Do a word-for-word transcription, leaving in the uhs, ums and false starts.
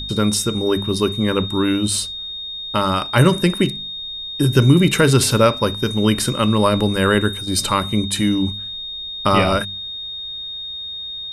Coincidence that Malik was looking at a bruise. Uh, I don't think we... The movie tries to set up like that Malik's an unreliable narrator because he's talking to... Uh, yeah.